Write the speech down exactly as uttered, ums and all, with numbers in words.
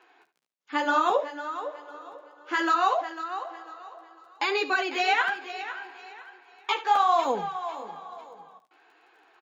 Hello? Hello? Hello? Hello? Anybody there? Echo!